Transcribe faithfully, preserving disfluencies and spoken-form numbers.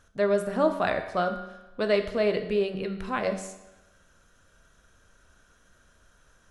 There was the Hellfire Club, where they played at being impious.